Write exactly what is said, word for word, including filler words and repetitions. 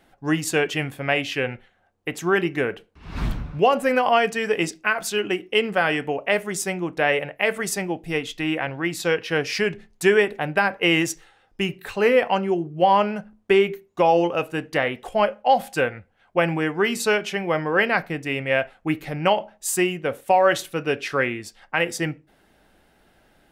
research information. It's really good. One thing that I do that is absolutely invaluable every single day, and every single PhD and researcher should do it, and that is be clear on your one big goal of the day. Quite often, when we're researching, when we're in academia, we cannot see the forest for the trees, and it's important